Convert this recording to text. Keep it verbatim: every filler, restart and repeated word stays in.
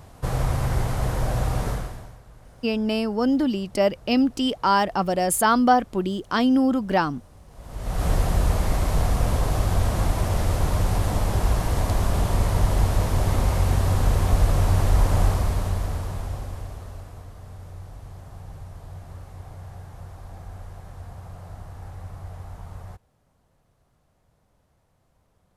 ಎಣ್ಣೆ ಒಂದು ಲೀಟರ್ ಎಂ.ಟಿ.ಆರ್. ಅವರ ಸಾಂಬಾರ್ ಪುಡಿ ಐನೂರು ಗ್ರಾಂ.